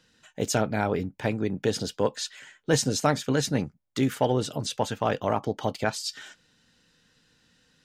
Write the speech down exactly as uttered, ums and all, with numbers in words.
It's out now in Penguin Business Books. Listeners, thanks for listening. Do follow us on Spotify or Apple Podcasts.